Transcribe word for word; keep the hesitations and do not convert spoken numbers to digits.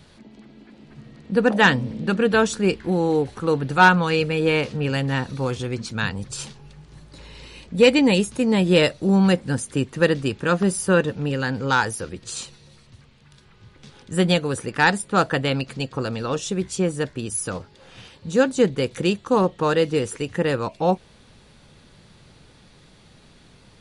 Dobar dan, dobrodošli u Klub dva, moje ime je Milena Božović-Manić. Jedina istina je u umetnosti, tvrdi profesor Milan Lazović. Za njegovo slikarstvo akademik Nikola Milošević je zapisao: Đorđe de Kriko poredio je slikarevo oko